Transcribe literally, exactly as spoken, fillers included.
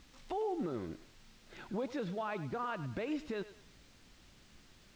full moon, which is why God based his